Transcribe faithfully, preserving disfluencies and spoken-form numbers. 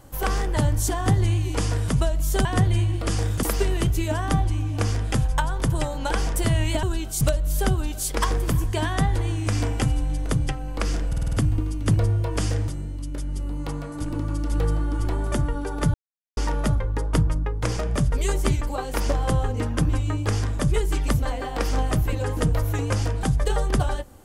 Financially, but socially, spiritually, I'm poor material, rich, but so rich artistically. Music was born in me. Music is my life, my philosophy. Don't bother.